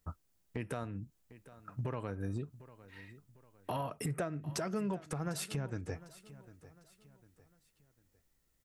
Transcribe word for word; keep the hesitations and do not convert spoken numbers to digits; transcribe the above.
일단 뭐라고 해야 되지? 어, 일단 작은 것부터 하나씩 해야 된대.